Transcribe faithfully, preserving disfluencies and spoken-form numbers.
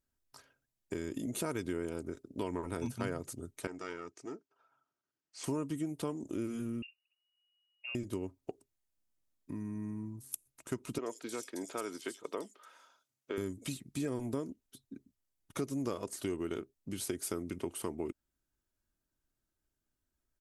E, inkar ediyor yani normal Hı hay- hı. hayatını, kendi hayatını. Sonra bir gün tam e, neydi o? Hmm, köprüden atlayacakken intihar edecek adam. E, bir, bir yandan kadın da atlıyor böyle bir seksen bir doksan boy.